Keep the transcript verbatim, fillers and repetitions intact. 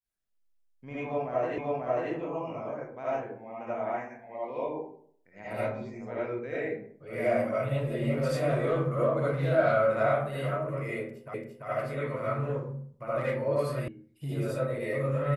Mi compadre, mi compadrito Rómulo, ¿no? Padre, ¿cómo anda la vaina? ¿Cómo va todo? Tenía rato sin saber de usted. Oiga, igualmente, bien, gracias a Dios, bro. Pues mira, la verdad te llamo porque estaba aquí recordando un par de cosas y, y o sea, te quería contar